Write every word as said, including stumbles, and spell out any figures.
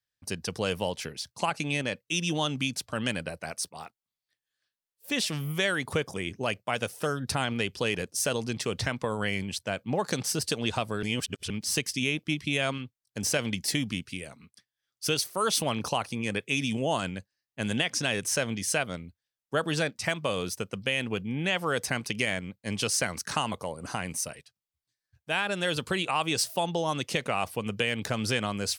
to, to play Vultures, clocking in at eighty-one beats per minute at that spot. Fish very quickly, like by the third time they played it, settled into a tempo range that more consistently hovered between sixty-eight B P M and seventy-two B P M. So this first one clocking in at eighty-one and the next night at seventy-seven represent tempos that the band would never attempt again and just sounds comical in hindsight. That and there's a pretty obvious fumble on the kickoff when the band comes in on this